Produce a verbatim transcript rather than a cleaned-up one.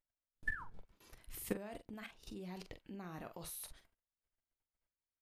før den er helt nære oss.